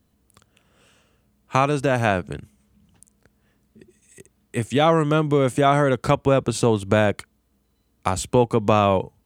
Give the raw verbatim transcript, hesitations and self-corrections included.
How does that happen? If y'all remember, if y'all heard a couple episodes back, I spoke about